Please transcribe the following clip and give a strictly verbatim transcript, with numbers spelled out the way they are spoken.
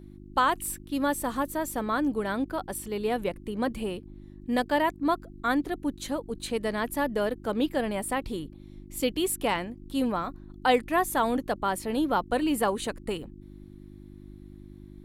पाच किंवा सहाचा समान गुणांक असलेल्या व्यक्तीमध्ये नकारात्मक आंत्रपुच्छ उच्छेदनाचा दर कमी करण्यासाठी सीटी स्कॅन किंवा अल्ट्रासाऊंड तपासणी वापरली जाऊ शकते.